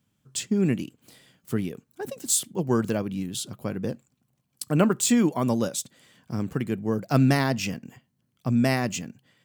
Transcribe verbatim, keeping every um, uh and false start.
opportunity for you. I think that's a word that I would use uh, quite a bit. Uh, number two on the list, um, pretty good word, imagine. Imagine.